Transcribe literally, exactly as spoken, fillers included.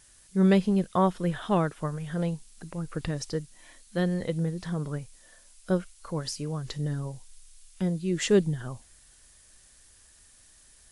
"You're making it awfully hard for me, honey," the boy protested, then admitted humbly, "Of course you want to know, and you should know."